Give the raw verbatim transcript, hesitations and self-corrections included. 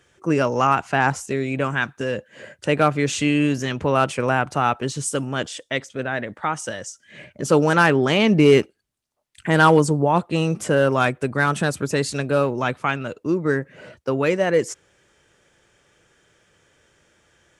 a lot faster. You don't have to take off your shoes and pull out your laptop. It's just a much expedited process. And so when I landed and I was walking to like the ground transportation to go like find the Uber, the way that it's